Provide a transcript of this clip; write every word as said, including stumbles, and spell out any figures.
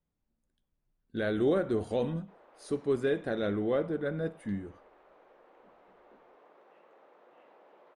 La loi de Rome s'opposait à la loi de la nature.